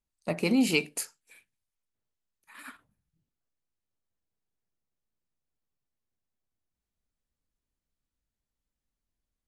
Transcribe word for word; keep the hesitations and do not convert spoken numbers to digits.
Daquele jeito.